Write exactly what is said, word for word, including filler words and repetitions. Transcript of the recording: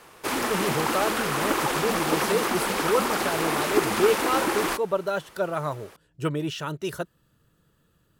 नहीं होता कि मैं पिछले दिनों से इस शोर मचाने वाले बेकार फ्रिज को बर्दाश्त कर रहा हूँ जो मेरी शांति खत